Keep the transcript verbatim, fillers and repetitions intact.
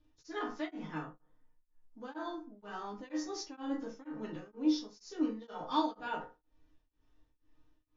Snuff, anyhow. Well, well, there's Lestrade at the front window, and we shall soon know all about it.